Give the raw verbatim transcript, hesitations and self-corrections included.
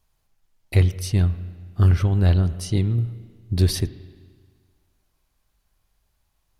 Elle tient un journal intime de ses